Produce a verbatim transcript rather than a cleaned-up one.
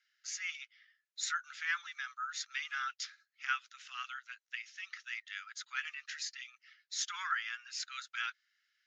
See, certain family members may not have the father that they think they do. It's quite an interesting story, and this goes back